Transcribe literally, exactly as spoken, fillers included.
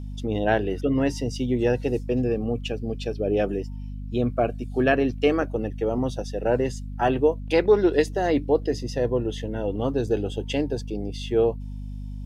minerales. Esto no es sencillo, ya que depende de muchas, muchas variables. Y en particular el tema con el que vamos a cerrar es algo que evolu- esta hipótesis ha evolucionado, ¿no? Desde los ochentas que inició